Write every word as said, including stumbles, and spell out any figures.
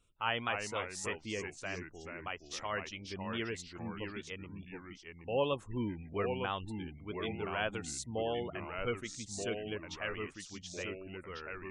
I myself set the example by charging the nearest group of the enemy, all of whom were mounted within the rather small and perfectly circular chariots which they preferred.